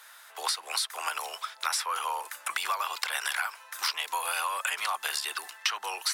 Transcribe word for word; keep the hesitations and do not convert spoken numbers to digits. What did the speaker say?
spôsobom spomenul na svojho bývalého trénera, už nebohého Emila Bezdedu, čo bol